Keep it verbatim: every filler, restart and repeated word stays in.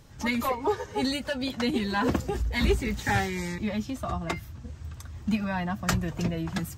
Then you, a little bit, then he laughed. At least you try. You actually sort of like did well enough for him to think that you can speak.